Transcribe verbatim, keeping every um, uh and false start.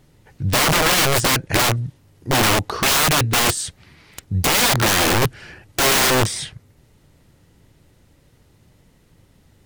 They're the ones that have, you know, created this diagram, and